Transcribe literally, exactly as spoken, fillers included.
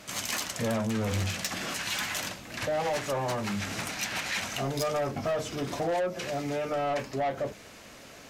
Yeah, I'm ready. Channels are on. I'm gonna press record and then uh, like a